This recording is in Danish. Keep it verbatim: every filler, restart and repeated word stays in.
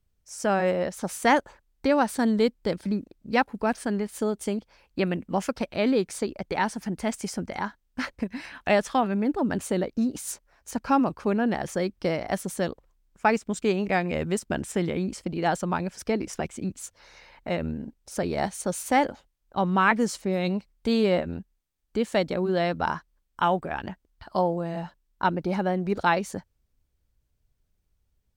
Så, øh, så salg, det var sådan lidt, øh, fordi jeg kunne godt sådan lidt sidde og tænke, jamen hvorfor kan alle ikke se, at det er så fantastisk, som det er? Og jeg tror, at mindre man sælger is, så kommer kunderne altså ikke øh, af sig selv. Faktisk måske ikke engang, øh, hvis man sælger is, fordi der er så mange forskellige slags is. Øhm, så ja, så salg og markedsføring, det, øh, det fandt jeg ud af var afgørende. Og øh, ah, men det har været en vild rejse.